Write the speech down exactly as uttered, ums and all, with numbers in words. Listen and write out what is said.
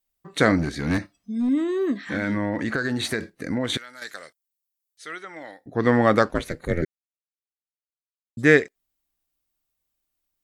っちゃうんですよね。うーん、はい、あの、いい加減にしてって、もう知らないから。それでも子供が抱っこしてくる。で、